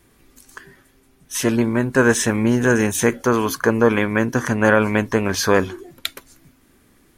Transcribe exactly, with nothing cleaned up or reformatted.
Se alimenta de semillas e insectos, buscando alimento generalmente en el suelo.